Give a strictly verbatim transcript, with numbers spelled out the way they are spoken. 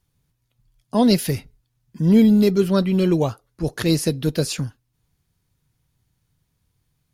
En effet, nul n'est besoin d'une loi pour créer cette dotation.